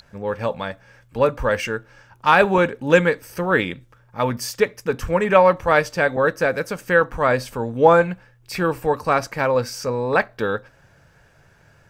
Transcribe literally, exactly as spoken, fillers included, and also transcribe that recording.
and Lord help my blood pressure, I would limit three. I would stick to the twenty dollar price tag where it's at. That's a fair price for one Tier four class catalyst selector.